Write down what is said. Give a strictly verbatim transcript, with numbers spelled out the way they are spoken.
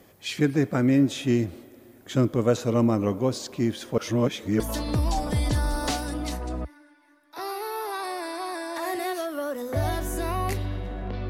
Świętej pamięci ksiądz profesor Roman Rogowski w społeczności